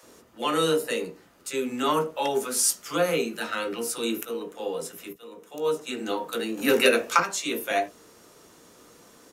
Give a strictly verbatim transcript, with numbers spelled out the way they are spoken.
One other thing, do not overspray the handle so you fill the pores. If you fill the pores, you're not gonna, you'll get a patchy effect.